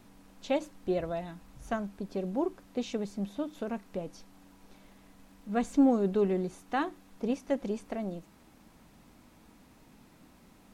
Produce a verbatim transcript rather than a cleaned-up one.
Часть первая. Санкт-Петербург, тысяча восемьсот сорок пять. Восьмую долю листа, триста три страницы.